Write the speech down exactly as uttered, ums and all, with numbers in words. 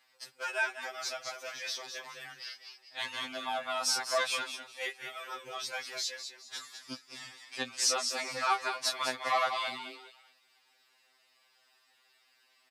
Zübbelerden azapata Jesus demoniaş. Enlündüm arması koşun. Eğitiminin gözle kesin. Can something happen to my body?